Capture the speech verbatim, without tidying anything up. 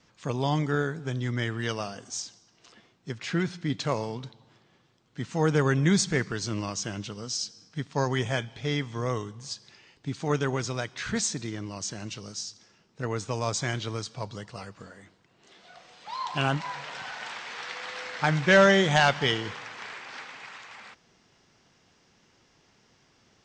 for longer than you may realize. If truth be told, before there were newspapers in Los Angeles, before we had paved roads, before there was electricity in Los Angeles, there was the Los Angeles Public Library. And I'm, I'm very happy